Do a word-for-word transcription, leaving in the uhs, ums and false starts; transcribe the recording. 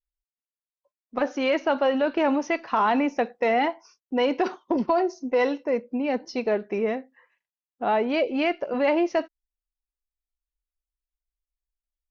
बस ये समझ लो कि हम उसे खा नहीं सकते हैं, नहीं तो वो स्मेल तो इतनी अच्छी करती है। आ, ये ये तो वही सब।